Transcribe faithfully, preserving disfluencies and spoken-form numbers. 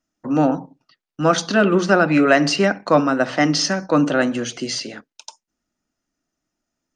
mostra l'ús de la violència com a defensa contra la injustícia.